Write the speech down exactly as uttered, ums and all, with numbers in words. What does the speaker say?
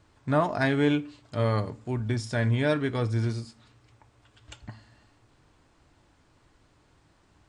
Now I will uh, put this sign here because this is